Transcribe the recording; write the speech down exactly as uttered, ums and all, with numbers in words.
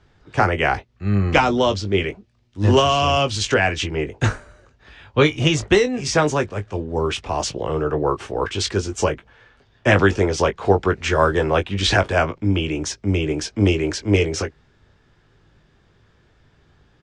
kind of guy. Mm. Guy loves a meeting. Loves a strategy meeting. Well, he's been... He sounds like like the worst possible owner to work for, just because it's like everything is like corporate jargon. Like you just have to have meetings, meetings, meetings, meetings. Like,